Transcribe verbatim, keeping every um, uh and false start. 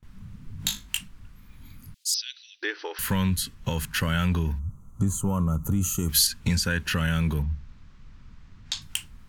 Circle dey for front of triangle. This one are three shapes inside triangle.